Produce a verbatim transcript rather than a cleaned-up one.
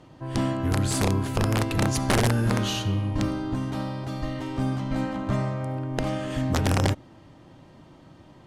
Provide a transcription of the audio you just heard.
You're so fucking special.